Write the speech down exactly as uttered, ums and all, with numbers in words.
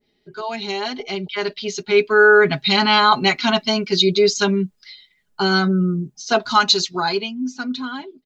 go ahead and get a piece of paper and a pen out and that kind of thing, because you do some um, subconscious writing sometime.